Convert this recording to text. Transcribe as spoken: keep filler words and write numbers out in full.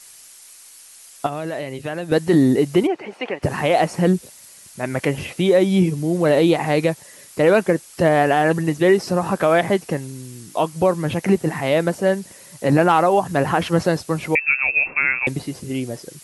اه لا يعني فعلا بجد ال- الدنيا تحس كانت الحياة اسهل. ما ما كانش فيه اي هموم ولا اي حاجة. تقريبا كانت انا بالنسبة لي الصراحة كواحد كان اكبر مشاكلي في الحياة مثلا اللي انا اروح ملحقش مثلا سبونج بوب ام بي سي ثري مثلا.